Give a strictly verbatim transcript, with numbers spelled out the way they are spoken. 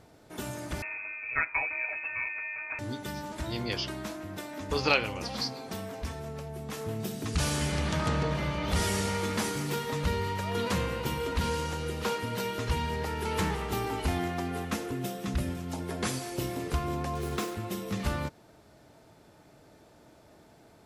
Nie, nie mieszam. Pozdrawiam was wszystkich.